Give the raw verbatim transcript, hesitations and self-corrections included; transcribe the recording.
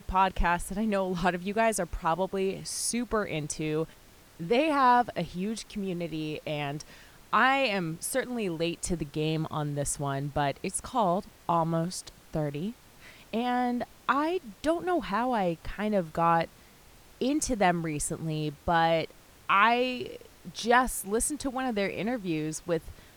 podcast that I know a lot of you guys are probably super into. They have a huge community, and I am certainly late to the game on this one, but it's called Almost thirty. And I don't know how I kind of got into them recently, but I just listened to one of their interviews with